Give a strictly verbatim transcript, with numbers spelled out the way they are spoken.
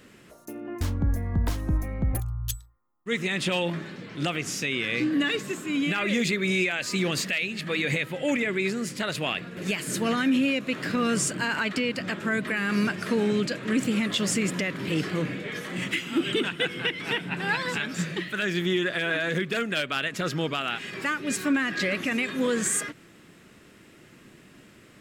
Ruthie Henshaw, lovely to see you. Nice to see you. Now, usually we uh, see you on stage, but you're here for audio reasons. Tell us why. Yes, well, I'm here because uh, I did a programme called Ruthie Henshaw Sees Dead People. For those of you uh, who don't know about it, tell us more about that. That was for Magic, and it was